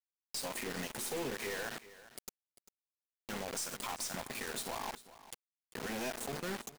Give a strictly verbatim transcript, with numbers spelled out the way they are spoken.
So if you were to make a folder here, you'll notice that it pops in over here as well. Get rid of that folder.